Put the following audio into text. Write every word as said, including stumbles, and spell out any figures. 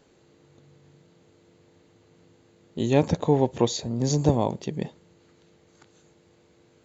я такого вопроса не задавал тебе